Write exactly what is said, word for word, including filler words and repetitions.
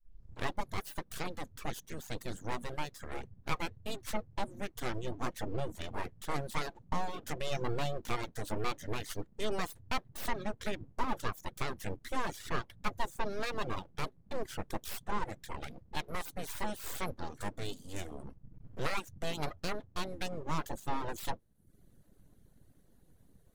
But that's the kind of twist you think is revelatory. And that each and every time you watch a movie where it turns out all to be in the main character's imagination, you must absolutely bolt off the couch in pure shock at the phenomenal and intricate storytelling. It must be so simple to be you. Life being an unending waterfall of